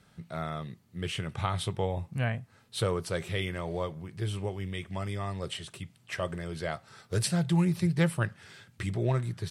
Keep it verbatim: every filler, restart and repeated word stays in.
um, Mission Impossible. Right. So it's like, hey, you know what? We, this is what we make money on. Let's just keep chugging those out. Let's not do anything different. People want to get this